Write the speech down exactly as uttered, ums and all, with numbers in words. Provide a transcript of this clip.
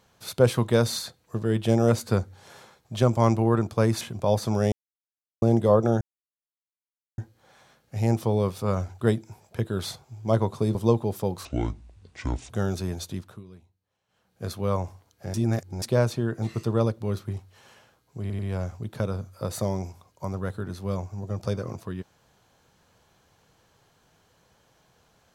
Special guests were very generous to jump on board and place Balsam Range. Lynn Gardner, a handful of uh, great pickers, Michael Cleve, of local folks like Jeff Guernsey and Steve Cooley as well. And seeing that, and these guys here, and with the Relic Boys, we we uh, we cut a, a song on the record as well, and we're going to play that one for you.